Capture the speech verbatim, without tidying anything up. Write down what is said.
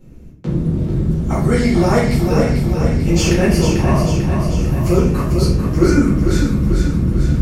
I really like, like, like instrumental parts, folk, folk, groove, groove, groove.